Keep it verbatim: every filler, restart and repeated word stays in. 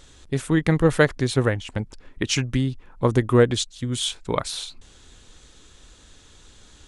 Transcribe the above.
If we can perfect this arrangement, it should be of the greatest use to us.